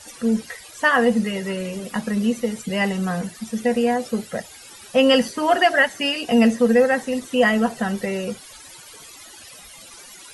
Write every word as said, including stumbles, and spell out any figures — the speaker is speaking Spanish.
tú sabes de, de aprendices de alemán. Eso sería súper. En el sur de Brasil, en el sur de Brasil sí hay bastante